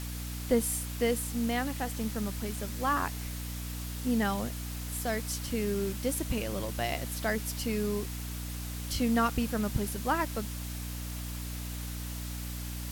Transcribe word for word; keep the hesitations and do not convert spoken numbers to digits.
this this manifesting from a place of lack, you know, starts to dissipate a little bit. It starts to to not be from a place of lack, but